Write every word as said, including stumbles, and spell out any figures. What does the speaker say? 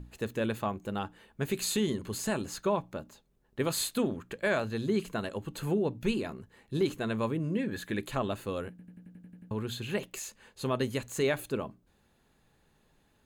efter elefanterna, men fick syn på sällskapet. Det var stort, ödleliknande och på två ben, liknande vad vi nu skulle kalla för Horus Rex, som hade gett sig efter dem.